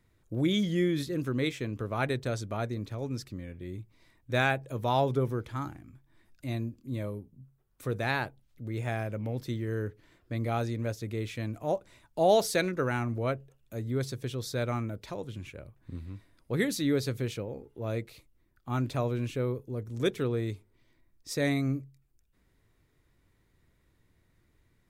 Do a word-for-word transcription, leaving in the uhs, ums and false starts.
We used information provided to us by the intelligence community that evolved over time. And, you know, for that, we had a multi-year Benghazi investigation, all all centered around what a U S official said on a television show. Mm-hmm. Well, here's a U S official, like, on a television show, like, literally saying